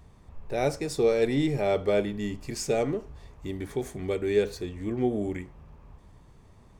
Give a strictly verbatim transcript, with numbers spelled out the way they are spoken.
taske so ari ha baali ɗi kirsama yimɓe fof mbaɗoyat julmo wuuri